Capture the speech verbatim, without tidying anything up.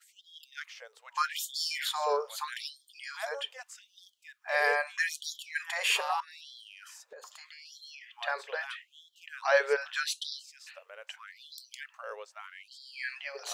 which is how something you can use it, and there's documentation, S T D template. I will just a minute. Prayer was that. And you will